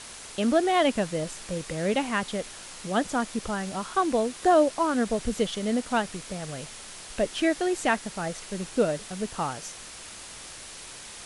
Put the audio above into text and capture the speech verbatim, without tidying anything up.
Emblematic of this, they buried a hatchet, once occupying a humble though honorable position in the Crosby family, but cheerfully sacrificed for the good of the cause.